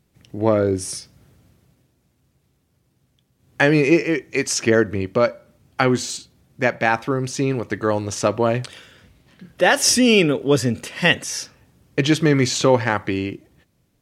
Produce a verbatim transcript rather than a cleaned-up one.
was, I mean, it, it, it scared me, but I was, that bathroom scene with the girl in the subway. That scene was intense. It just made me so happy.